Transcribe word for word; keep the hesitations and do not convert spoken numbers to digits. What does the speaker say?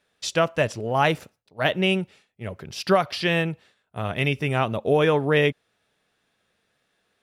Stuff that's life-threatening, you know, construction, uh, anything out in the oil rig.